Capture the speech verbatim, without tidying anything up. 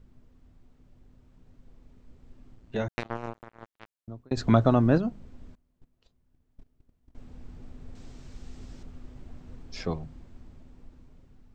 Já. Não conheço. Como é que é o nome mesmo? Show.